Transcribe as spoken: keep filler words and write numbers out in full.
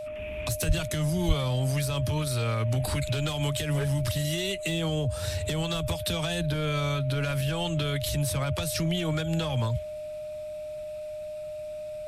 C'est-à-dire que vous, euh, on vous impose euh, beaucoup de normes auxquelles vous vous pliez et on et on importerait de, de la viande qui ne serait pas soumise aux mêmes normes. Hein.